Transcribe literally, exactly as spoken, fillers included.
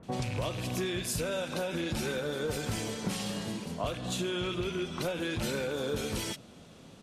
Vakti seherde açılır perde,